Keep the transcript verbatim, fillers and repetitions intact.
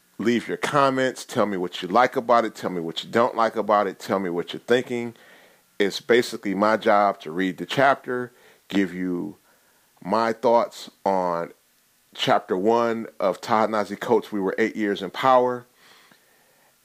Leave your comments. Tell me what you like about it. Tell me what you don't like about it. Tell me what you're thinking. It's basically my job to read the chapter, give you my thoughts on chapter one of Ta-Nehisi Coates' We Were Eight Years in Power.